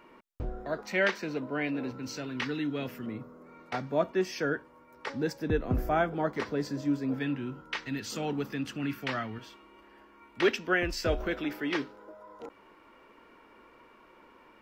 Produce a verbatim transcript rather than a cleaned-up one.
Arc'teryx is a brand that has been selling really well for me. I bought this shirt, listed it on five marketplaces using Vendoo, and it sold within twenty-four hours. Which brands sell quickly for you?